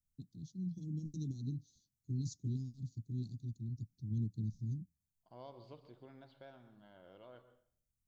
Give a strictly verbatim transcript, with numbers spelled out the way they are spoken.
عشان الحوار برضه بعدين الناس كلها عارفة كل أكلك اللي أنت بتعمله كده، فاهم؟ اه بالظبط، يكون الناس فعلا آه، رأي